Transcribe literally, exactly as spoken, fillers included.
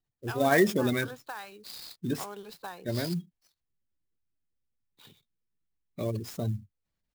وهو هو عايش والّا لسه مات؟ لسه عايش، لسه، هو لسه عايش. كمان؟ آه، استنى.